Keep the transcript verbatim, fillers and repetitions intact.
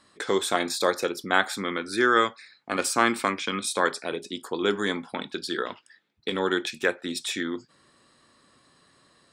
cosine starts at its maximum at zero, and a sine function starts at its equilibrium point at zero, in order to get these two